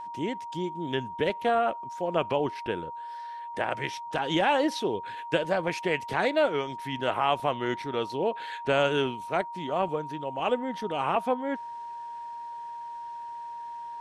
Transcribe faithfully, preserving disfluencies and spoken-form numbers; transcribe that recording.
geht gegen einen Bäcker vor einer Baustelle. Da, da, ja, ist so. Da, da bestellt keiner irgendwie eine Hafermilch oder so. Da äh, fragt die, ja, wollen Sie normale Milch oder Hafermilch?